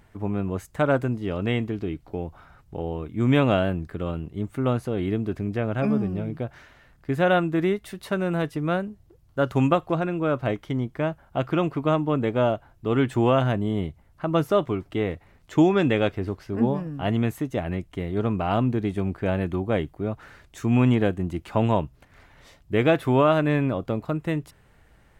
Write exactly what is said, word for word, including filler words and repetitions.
보면 뭐 스타라든지 연예인들도 있고 뭐 유명한 그런 인플루언서 이름도 등장을 하거든요. 음. 그러니까 그 사람들이 추천은 하지만 나 돈 받고 하는 거야 밝히니까 아 그럼 그거 한번 내가 너를 좋아하니 한번 써볼게. 좋으면 내가 계속 쓰고 음. 아니면 쓰지 않을게. 이런 마음들이 좀 그 안에 녹아 있고요. 주문이라든지 경험. 내가 좋아하는 어떤 컨텐츠